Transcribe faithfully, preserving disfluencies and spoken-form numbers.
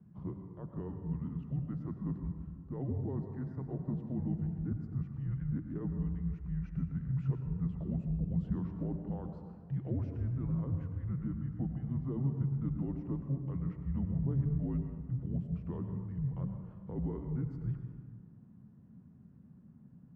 Acker würde es wohl besser treffen. Da war es gestern auch das vorläufig letzte Spiel in der ehrwürdigen Spielstätte im Schatten des großen Borussia Sportparks. Die ausstehenden Heimspiele der B V B-Reserve finden in dort statt, wo alle Spieler wohl mal hinwollen, im großen Stadion nebenan. Aber letztlich